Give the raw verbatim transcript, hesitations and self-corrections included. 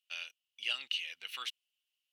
a young kid, the first